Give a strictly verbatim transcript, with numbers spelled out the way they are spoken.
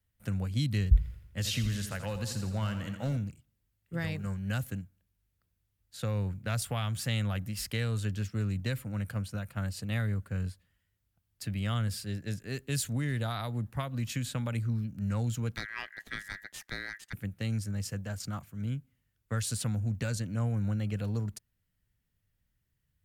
than what he did. And she was just like, oh, this is the one and only. You right. don't know nothing. So that's why I'm saying, like, these scales are just really different when it comes to that kind of scenario. Because, to be honest, it, it, it's weird. I, I would probably choose somebody who knows what they're different things, and they said that's not for me, versus someone who doesn't know, and when they get a little... T-